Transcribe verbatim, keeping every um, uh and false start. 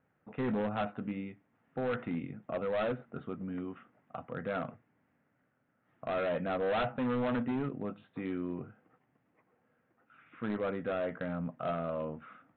cable has to be forty, otherwise this would move up or down. Alright, now the last thing we want to do, we'll just do free body diagram of